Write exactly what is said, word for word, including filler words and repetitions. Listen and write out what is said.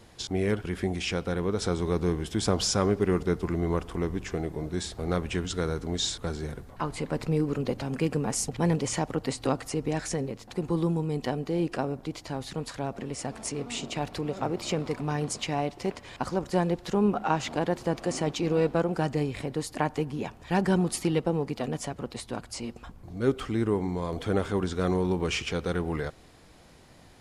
მიერ ბრიფინგის ჩატარება და საზოგადოებისთვის ამ სამი პრიორიტეტული მიმართულებით ჩვენი გუნდის ნაბიჯების გადადგმის გაზიარება. აუცილებლად მიუბრუნდეთ ამ გეგმას. მანამდე საპროტესტო აქციები ახსენეთ. თქვენ ბოლო მომენტამდე იკავებდით თავს, რომ ცხრა აპრილის აქციებში ჩართულიყავით, შემდეგ მაინც ჩაერთეთ. ახლა ბრძანებთ, რომ აშკარად დადგა საჭიროება, რომ გადაიხედოს სტრატეგია. რა გამოცდილება მოგიტანათ საპროტესტო აქციებმა? მე ვთვლი, რომ ამ თვენახევრის განმავლობაში ჩატარებულია